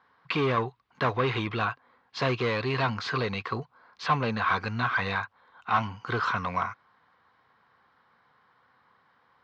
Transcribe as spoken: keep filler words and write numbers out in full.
केआव दावबायहैब्ला जायगायारि रां सोलायनायखौ सामलायनो हागोन ना हाया आं रोखा नङा।